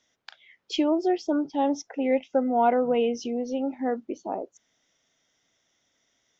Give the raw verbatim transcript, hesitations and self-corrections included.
Tules are sometimes cleared from waterways using herbicides.